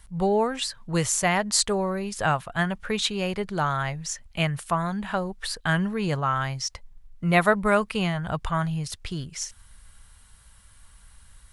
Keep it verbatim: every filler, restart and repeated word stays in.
Bores with sad stories of unappreciated lives and fond hopes unrealized never broke in upon his peace.